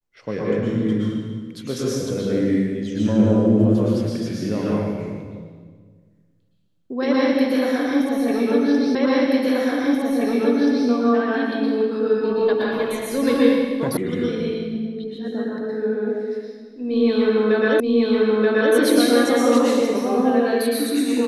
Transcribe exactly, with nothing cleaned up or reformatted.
Je crois qu'il y a Ouais, tout. tout, tout. C'est Tout pas ça, ça, ça ça dirait dirait des, des des humains humains en en gros. gros. Enfin, Enfin, c'est c'est c'est c'est bizarre, bizarre, genre. genre. Ouais, Ouais, peut-être peut-être un un ça serait vraiment logique. Ouais, peut-être un un ça serait vraiment logique dans la vie. Donc, euh, bon, il n'a pas de ciseaux, mais bon, c'est plutôt des pigeons. Donc, euh, mais, euh, mais, en vrai, mais, euh, mais en vrai, c'est super intéressant. Je trouve ça vraiment là-dessus, tout ce que tu